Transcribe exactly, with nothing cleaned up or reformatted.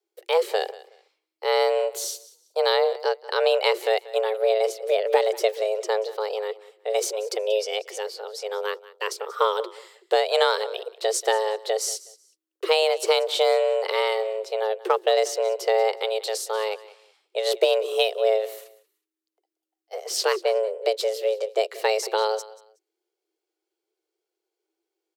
effort. And, you know, I, I mean effort, you know, realis- re- relatively in terms of, like, you know, listening to music, because that's obviously not that, that's not hard. But, you know what I mean? Just, uh, just paying attention and, you know, proper listening to it, and you're just, like, you're just being hit with slapping bitches with the dick face bars.